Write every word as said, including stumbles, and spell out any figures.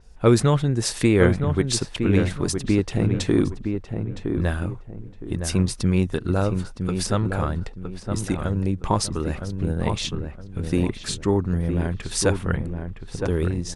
I was not in the sphere in which such belief was to be attained to. Now, it seems to me that love of some kind is the only possible explanation of the extraordinary amount of suffering there is.